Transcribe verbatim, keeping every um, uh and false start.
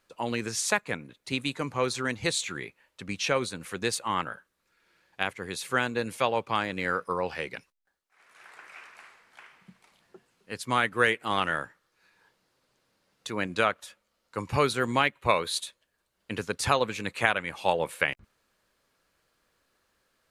only the second T V composer in history to be chosen for this honor, after his friend and fellow pioneer Earl Hagen. It's my great honor to induct composer Mike Post into the Television Academy Hall of Fame.